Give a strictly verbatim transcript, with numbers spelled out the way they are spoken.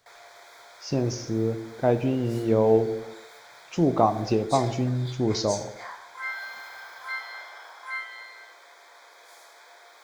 现时该军营由驻港解放军驻守。